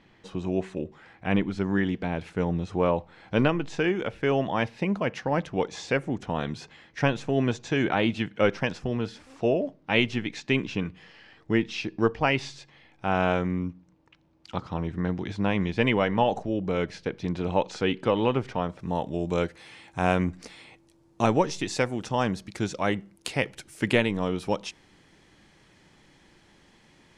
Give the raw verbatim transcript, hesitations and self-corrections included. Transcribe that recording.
was awful, and it was a really bad film as well. And number two, a film I think I tried to watch several times, Transformers two, Age of uh, Transformers four, Age of Extinction, which replaced um, I can't even remember what his name is. Anyway, Mark Wahlberg stepped into the hot seat. Got a lot of time for Mark Wahlberg. Um, I watched it several times because I kept forgetting I was watching.